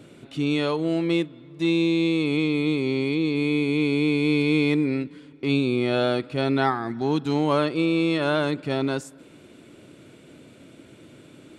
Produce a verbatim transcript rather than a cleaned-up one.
يوم الدين إياك نعبد وإياك نستعين